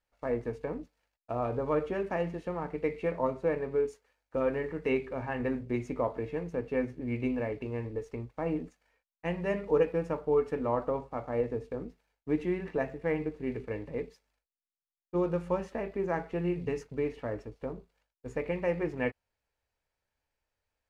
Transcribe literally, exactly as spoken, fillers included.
file system. Uh, the virtual file system architecture also enables kernel to take uh, handle basic operations such as reading, writing, and listing files. And then Oracle supports a lot of uh, file systems, which we will classify into three different types. So the first type is actually disk-based file system. The second type is net.